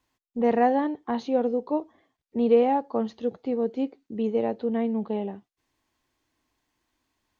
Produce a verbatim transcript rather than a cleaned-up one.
Derradan hasi orduko, nirea konstruktibotik bideratu nahi nukeela.